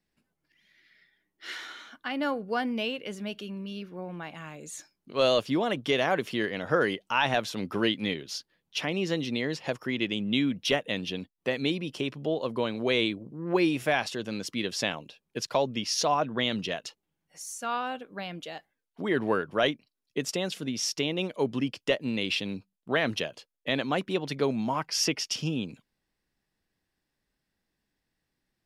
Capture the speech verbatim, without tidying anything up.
I know one Nate is making me roll my eyes. Well, if you want to get out of here in a hurry, I have some great news. Chinese engineers have created a new jet engine that may be capable of going way, way faster than the speed of sound. It's called the S O D Ramjet. S O D Ramjet. Weird word, right? It stands for the Standing Oblique Detonation Ramjet, and it might be able to go Mach sixteen.